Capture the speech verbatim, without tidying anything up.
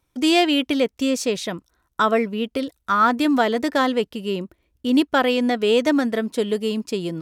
പുതിയ വീട്ടിലെത്തിയശേഷം അവൾ വീട്ടിൽ ആദ്യം വലതുകാൽ വയ്ക്കുകയും ഇനിപ്പറയുന്ന വേദമന്ത്രം ചൊല്ലുകയും ചെയ്യുന്നു.